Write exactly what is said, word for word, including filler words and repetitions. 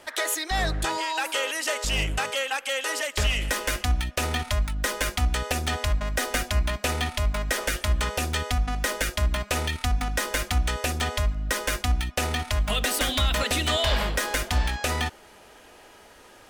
Aquecimento. Daquele jeitinho, daquele, daquele jeitinho. Robson Mafra de novo.